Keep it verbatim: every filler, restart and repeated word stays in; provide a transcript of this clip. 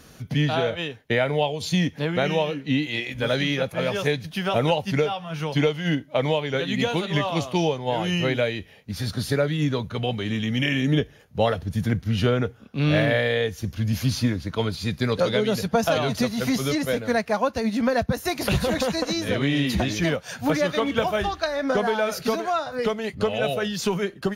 Pige, ah, oui. Et un noir aussi. Oui, un noir, il, il, dans la vie, il a traversé. Un noir, tu l'as vu. Un noir, il, a, il, il, gaz, est, il est costaud. Un noir, oui. il, il, il sait ce que c'est la vie. Donc bon, ben, il est éliminé, il est éliminé. Bon, la petite, elle est plus jeune. Mm. Eh, c'est plus difficile. C'est comme si c'était notre gamine. Non, c'est pas ça. Ah, c'est difficile, c'est que la carotte a eu du mal à passer. Qu'est-ce que tu veux que je te dise? Eh oui, bien sûr. Vous lui avez mis profond quand même. Comme il a failli sauver.